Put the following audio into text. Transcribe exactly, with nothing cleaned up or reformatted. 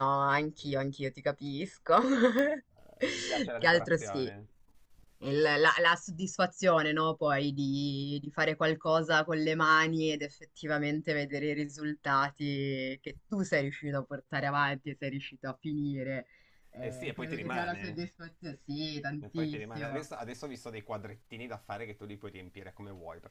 No, anch'io, anch'io ti capisco. Eh, mi piace la Che altro sì. decorazione. Il- la, la soddisfazione, no? Poi di, di fare qualcosa con le mani ed effettivamente vedere i risultati che tu sei riuscito a portare avanti e sei riuscito a finire. Eh sì, Eh, e poi ti credo che sia la rimane. soddisfazione, sì, E poi ti rimane. tantissimo. Adesso, adesso ho visto dei quadrettini da fare che tu li puoi riempire come vuoi